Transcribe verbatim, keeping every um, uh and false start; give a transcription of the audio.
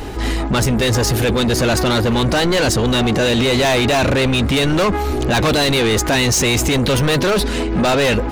más intensas y frecuentes en las zonas de montaña. La segunda mitad del día ya irá remitiendo. La cota de nieve está en seiscientos metros. Va a haber